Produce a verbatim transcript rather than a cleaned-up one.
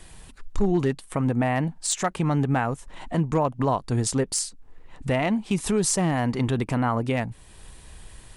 pulled it from the man, struck him on the mouth, and brought blood to his lips. Then he threw sand into the canal again.